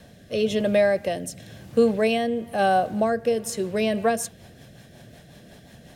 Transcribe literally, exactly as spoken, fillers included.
Asian Americans who ran uh, markets, who ran restaurants.